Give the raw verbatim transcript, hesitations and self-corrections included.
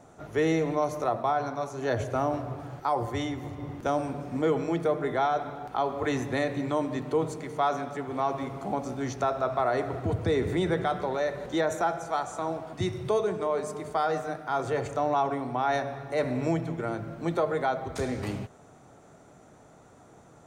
ver o nosso trabalho, a nossa gestão ao vivo. Então, meu muito obrigado ao presidente, em nome de todos que fazem o Tribunal de Contas do Estado da Paraíba, por ter vindo a Catolé, e a satisfação de todos nós que fazem a gestão Laurinho Maia é muito grande. Muito obrigado por terem vindo.